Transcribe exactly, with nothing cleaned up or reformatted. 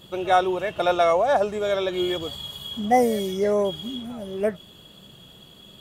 रंग के आलू हो रहे हैं, कलर लगा हुआ है, हल्दी वगैरह लगी हुई है कुछ? नहीं, ये लट